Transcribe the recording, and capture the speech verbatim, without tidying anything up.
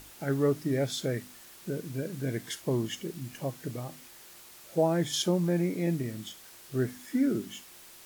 I wrote the essay that, that, that exposed it and talked about why so many Indians refused